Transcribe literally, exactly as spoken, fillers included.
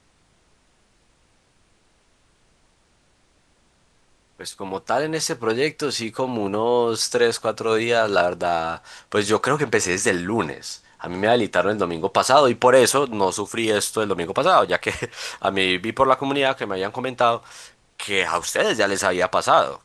Pues como tal en ese proyecto, sí, como unos tres, cuatro días, la verdad, pues yo creo que empecé desde el lunes. A mí me habilitaron el domingo pasado y por eso no sufrí esto el domingo pasado, ya que a mí vi por la comunidad que me habían comentado que a ustedes ya les había pasado.